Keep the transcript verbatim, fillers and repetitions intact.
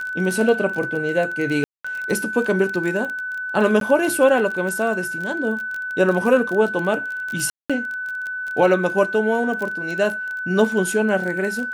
y me sale otra oportunidad que diga, ¿esto puede cambiar tu vida? A lo mejor eso era lo que me estaba destinando. Y a lo mejor es lo que voy a tomar y sale. O a lo mejor tomo una oportunidad, no funciona, regreso